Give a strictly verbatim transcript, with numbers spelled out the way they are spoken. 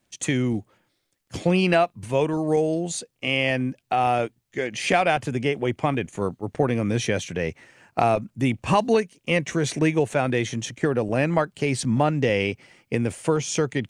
to clean up voter rolls. And uh, good, shout out to the Gateway Pundit for reporting on this yesterday. Uh, the Public Interest Legal Foundation secured a landmark case Monday in the First Circuit